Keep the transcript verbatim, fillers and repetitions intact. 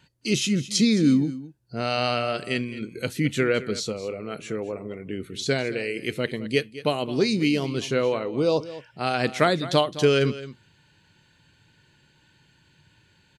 issue two uh, in a future episode. I'm not sure what I'm going to do for Saturday. If I can get Bob Levy on the show, I will. Uh, I tried to talk to him.